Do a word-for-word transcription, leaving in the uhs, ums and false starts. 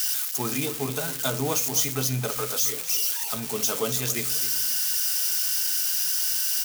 podria portar a dues possibles interpretacions, amb conseqüències diferents.